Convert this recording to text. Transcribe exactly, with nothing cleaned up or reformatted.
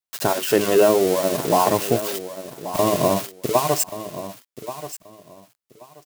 بتاع الفيلم ده و- واعرفه اه اه واعرف